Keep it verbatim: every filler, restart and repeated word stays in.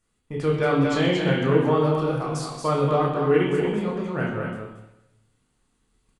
He took down the chain and I drove on up to the house to find the doctor waiting for me on the veranda.